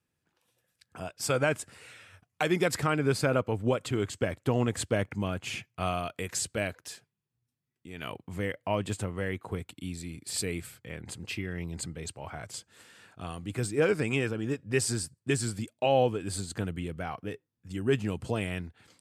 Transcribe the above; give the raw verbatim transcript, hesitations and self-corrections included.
Uh, so that's, I think that's kind of the setup of what to expect. Don't expect much. Uh, expect, you know, very, oh, just a very quick, easy, safe, and some cheering and some baseball hats. Um, because the other thing is, I mean, th- this is this is the all that this is going to be about. The, the original plan